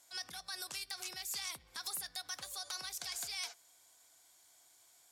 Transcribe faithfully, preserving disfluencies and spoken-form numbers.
Uma tropa no beat, eu vim mexer. A vossa tropa tá solta mais cachê.